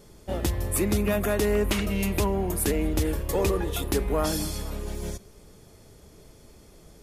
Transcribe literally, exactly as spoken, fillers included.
Zininganga de vidi vont, c'est une olo ni chite poil.